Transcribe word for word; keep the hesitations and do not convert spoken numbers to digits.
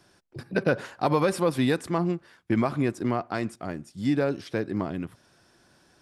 Aber weißt du, was wir jetzt machen? Wir machen jetzt immer eins eins. Jeder stellt immer eine Frage.